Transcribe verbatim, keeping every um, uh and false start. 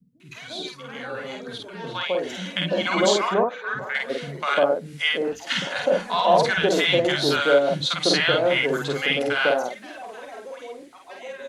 is very complete. And you know, it's not perfect, but it's all it's going to take is uh, some sandpaper to make that